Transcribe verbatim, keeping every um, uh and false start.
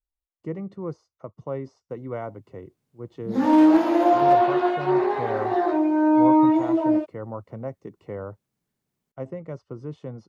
getting to a, a place that you advocate, which is more heart-centered care, more compassionate care, more connected care, I think as physicians,